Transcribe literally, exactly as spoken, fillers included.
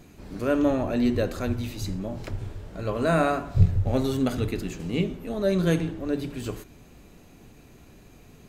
vraiment allié d'Atrak difficilement. Alors là, on rentre dans une marloquette Rishonim et on a une règle, on a dit plusieurs fois.